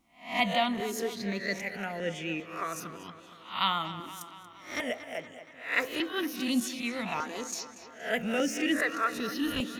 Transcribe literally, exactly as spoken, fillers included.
had done research to make the technology possible. Um, and I think when students hear about it, like most students I've talked to, as soon as they